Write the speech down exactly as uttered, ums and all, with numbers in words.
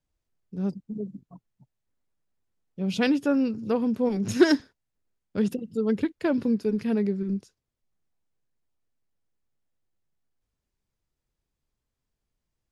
Da- Ja, wahrscheinlich dann doch ein Punkt. Aber ich dachte, man kriegt keinen Punkt, wenn keiner gewinnt.